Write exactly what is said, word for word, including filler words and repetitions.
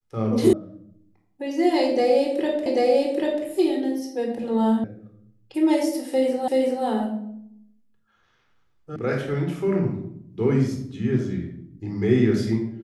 Top. Pois é, a ideia é ir pra, a ideia é ir pra praia, né? Você vai pra lá. O que mais tu fez lá? Fez lá? Praticamente foram dois dias e, e meio, assim.